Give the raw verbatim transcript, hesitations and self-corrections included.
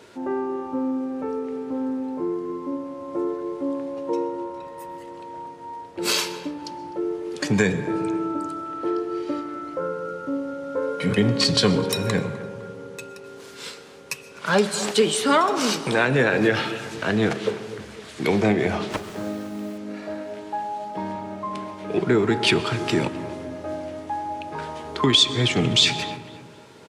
근데 요리는 진짜 못하네요. 아이 진짜 이 사람. 아니야 아니야 아니요 농담이에요. 오래오래 기억할게요. 도희 씨가 해준 음식.